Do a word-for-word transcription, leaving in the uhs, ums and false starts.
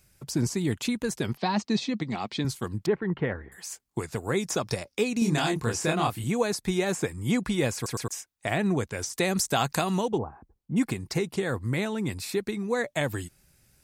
and see your cheapest and fastest shipping options from different carriers. With rates up to eighty-nine percent off U S P S and U P S. And with the Stamps dot com mobile app, you can take care of mailing and shipping wherever you